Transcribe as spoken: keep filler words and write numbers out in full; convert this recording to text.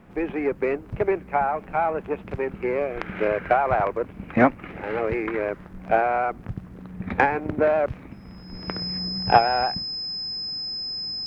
Busy you've been. Come in, Carl. Carl has just come in here, and uh, Carl Albert. Yep. I know he... Uh, uh, and... Uh, uh,